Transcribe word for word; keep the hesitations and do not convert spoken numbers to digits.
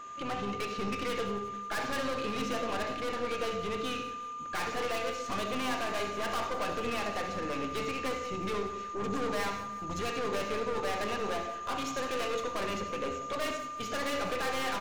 कि मैं हिंदी एक हिंदी क्रिएटर हूँ, काफी सारे लोग इंग्लिश या तो मराठी क्रिएटर हो गए जिन्हें की काफी सारी लैंग्वेज समझ में नहीं आता गाइस, या तो आपको पढ़ते भी नहीं आता काफी सारी लैंग्वेज, जैसे कि गाइस हिंदी हो, उर्दू हो गया, गुजराती हो गया, तेलुगु हो गया, कन्नड़ हो गया, आप इस तरह के लैंग्वेज को पढ़ नहीं सकते गाइस। तो गाइस इस तरह का एक अपडेट आ गया है